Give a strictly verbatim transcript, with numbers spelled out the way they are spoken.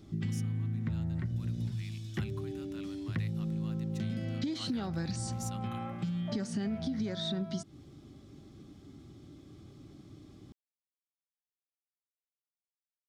Pieśniowers. Piosenki wierszem pis...